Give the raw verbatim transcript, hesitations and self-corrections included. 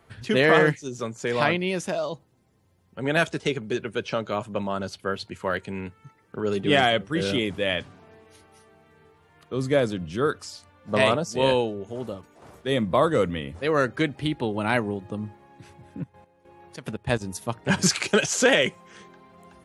Two They're provinces on Ceylon. Tiny as hell. I'm going to have to take a bit of a chunk off of Bamanas first before I can really do it. Yeah, I appreciate that. Those guys are jerks. Bamanas? Hey, whoa, yeah. Hold up. They embargoed me. They were good people when I ruled them. Except for the peasants. Fuck them. I was going to say.